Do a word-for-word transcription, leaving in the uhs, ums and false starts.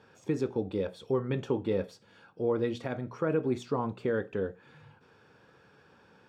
physical gifts or mental gifts, or they just have incredibly strong character.